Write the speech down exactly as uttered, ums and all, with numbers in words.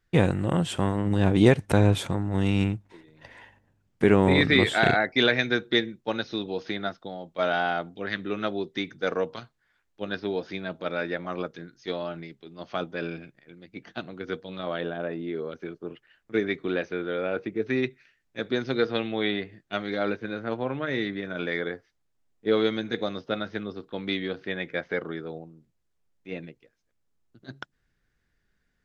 ¿no? Son muy abiertas, son muy... Pero Sí, no sí, sé. a- aquí la gente pi- pone sus bocinas como para, por ejemplo, una boutique de ropa, pone su bocina para llamar la atención y pues no falta el, el mexicano que se ponga a bailar allí o hacer sus ridiculeces, ¿verdad? Así que sí, eh, pienso que son muy amigables en esa forma y bien alegres. Y obviamente cuando están haciendo sus convivios tiene que hacer ruido, un tiene que hacer.